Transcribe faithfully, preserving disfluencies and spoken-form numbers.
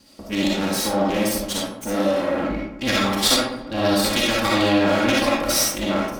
Så det är i stort sett hela matchen. Så jag tycker att han gör mycket hoppas i mötet.